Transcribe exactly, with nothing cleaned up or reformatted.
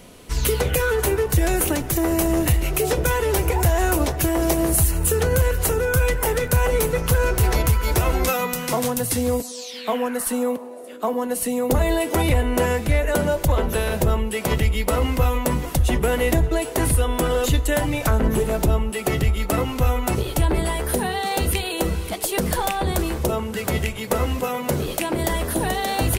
Keep it going, baby, just like that. Get your body like an hourglass. To the left, to the right, everybody in the club. I wanna see you, I wanna see you, I wanna see you wine like Rihanna. Get all up on the bum, diggy diggy bum bum. She burn it up like the summer. She turn me on with a bum, diggy diggy bum bum. You got me like crazy, got you calling me bum, diggy diggy bum bum. You got me like crazy.